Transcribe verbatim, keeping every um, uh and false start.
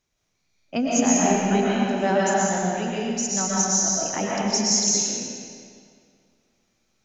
Inside, I find the routes and the brief synopsis of the item's history.